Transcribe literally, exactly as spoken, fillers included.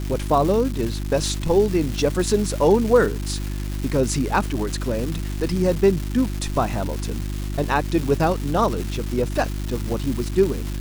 What followed is best told in Jefferson's own words, because he afterwards claimed that he had been duped by Hamilton and acted without knowledge of the effect of what he was doing.